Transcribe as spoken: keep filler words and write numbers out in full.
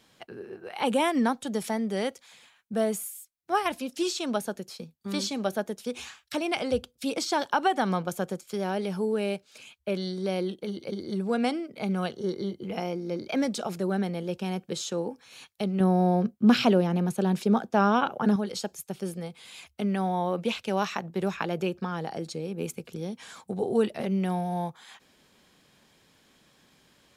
again not to defend it بس ما أعرف في شيء انبسطت فيه في شيء انبسطت فيه خلينا أقول لك في أشياء أبدا ما انبسطت فيها اللي هو الwomen إنه الإيمج of the women اللي كانت بالشو إنه ما حلو يعني مثلا في مقطع وأنا هو الأشياء بتستفزني إنه بيحكي واحد بيروح على ديت معه على إل جي basically وبقول إنه